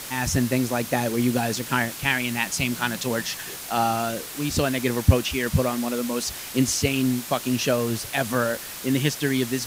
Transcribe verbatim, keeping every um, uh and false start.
and things like that, where you guys are car carrying that same kind of torch. Uh, we saw Negative Approach here put on one of the most insane fucking shows ever in the history of this